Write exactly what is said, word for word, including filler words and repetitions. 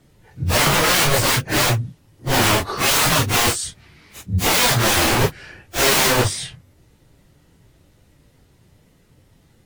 That has, you know, created this diagram is